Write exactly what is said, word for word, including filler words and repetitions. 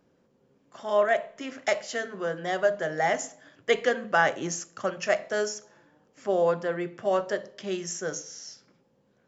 Corrective action were nevertheless taken by its contractors for the reported cases